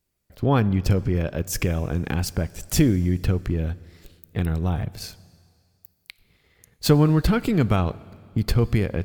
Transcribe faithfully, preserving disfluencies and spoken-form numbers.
One, utopia at scale, and aspect two, utopia in our lives. So when we're talking about utopia at